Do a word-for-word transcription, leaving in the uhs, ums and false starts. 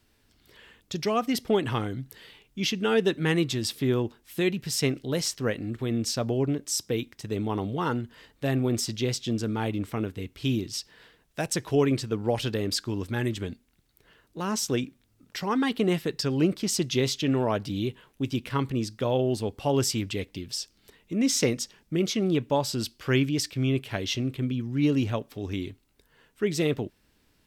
To drive this point home, you should know that managers feel thirty percent less threatened when subordinates speak to them one-on-one than when suggestions are made in front of their peers. That's according to the Rotterdam School of Management. Lastly, try and make an effort to link your suggestion or idea with your company's goals or policy objectives. In this sense, mentioning your boss's previous communication can be really helpful here. For example,